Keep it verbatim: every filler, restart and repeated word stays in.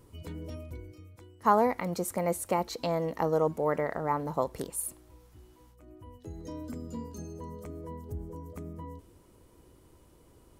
color, I'm just going to sketch in a little border around the whole piece.